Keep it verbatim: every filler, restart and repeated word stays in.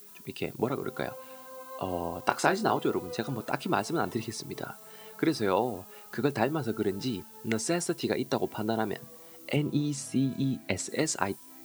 좀 이렇게 뭐라 그럴까요? 어, 딱 사이즈 나오죠, 여러분. 제가 뭐 딱히 말씀은 안 드리겠습니다. 그래서요, 그걸 닮아서 그런지 necessity가 있다고 판단하면 N E C E S S I